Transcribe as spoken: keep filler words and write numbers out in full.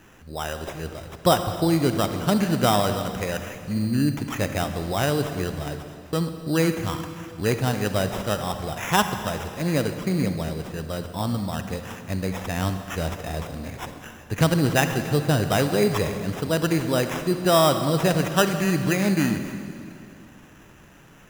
Wireless earbuds. But before you go dropping hundreds of dollars on a pair, you need to check out the wireless earbuds from Raycon. Raycon earbuds start off about half the price of any other premium wireless earbuds on the market, and they sound just as amazing. The company was actually co-founded by Ray J and celebrities like Snoop Dogg, Mos Def, Cardi B, Brandy.